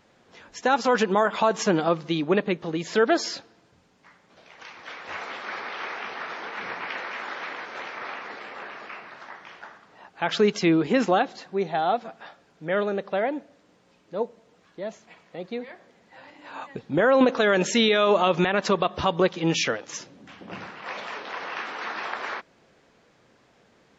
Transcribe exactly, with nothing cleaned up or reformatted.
Staff Sergeant Mark Hudson of the Winnipeg Police Service. Actually, to his left, we have Marilyn McLaren. Nope. Yes. Thank you. Marilyn McLaren, C E O of Manitoba Public Insurance.